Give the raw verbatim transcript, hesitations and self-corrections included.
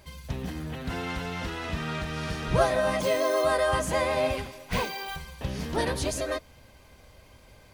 What do I do? What do I say? Hey, when I'm chasing my